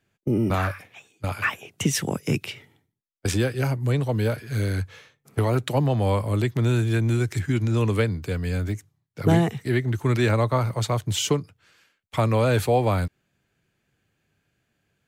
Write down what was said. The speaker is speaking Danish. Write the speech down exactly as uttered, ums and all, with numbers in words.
Nej, nej. Nej, det tror jeg ikke. Altså, jeg, jeg må indrømme, jeg, øh, jeg var aldrig drømme om at, at lægge mig ned i den nede, kan hyre ned under vandet der mere. Det, der nej. Ikke, jeg ved ikke, om det kun er det. Jeg har nok også haft en sund paranoia i forvejen.